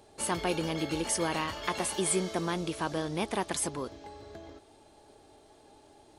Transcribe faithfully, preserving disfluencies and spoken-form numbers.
sampai dengan di bilik suara atas izin teman difabel netra tersebut.